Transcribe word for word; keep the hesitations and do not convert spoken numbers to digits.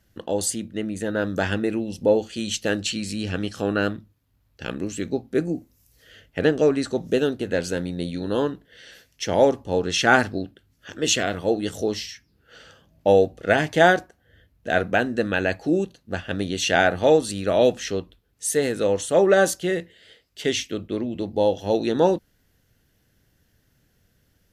آسیب نمیزنم و همه روز با خیشتن چیزی همی خوانم؟ تمروز گفت بگو. هرنقالیس گفت بدان که در زمین یونان چهار پاره شهر بود، همه شهرهای خوش. آب ره کرد در بند ملکوت و همه شهرها زیر آب شد. سه هزار سال است که کشت و درود و باغهای ما